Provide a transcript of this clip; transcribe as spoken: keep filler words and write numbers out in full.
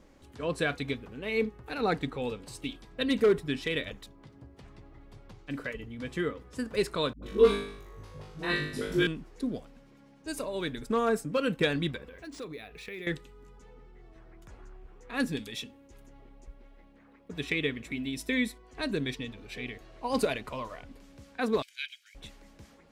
You also have to give them a name, and I like to call them Steve. Then we go to the shader editor and create a new material. Set the base color and to one. This always looks nice, but it can be better. And so we add a shader and an emission. Put the shader between these two, add the emission into the shader. Also add a color ramp, as well as add a bridge.